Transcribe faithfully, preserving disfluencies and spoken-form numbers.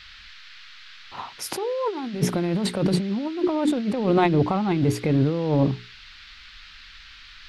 そうなんですかね。確か私日本の革ジャン見たことないんでわからないんですけれど。